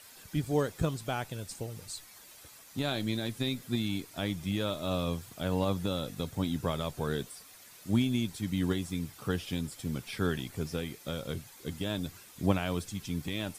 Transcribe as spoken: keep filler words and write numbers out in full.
before it comes back in its fullness. Yeah, I mean, I think the idea of, I love the, the point you brought up where it's, we need to be raising Christians to maturity because, I uh, again, when I was teaching dance,